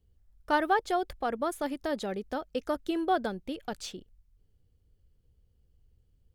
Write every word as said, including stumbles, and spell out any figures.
କରୱା ଚୌଥ ପର୍ବ ସହିତ ଜଡ଼ିତ ଏକ କିମ୍ବଦନ୍ତୀ ଅଛି ।